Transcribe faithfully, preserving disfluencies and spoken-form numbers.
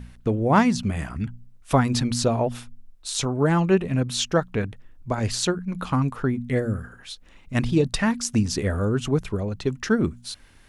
The wise man finds himself surrounded and obstructed by certain concrete errors, and he attacks these errors with relative truths.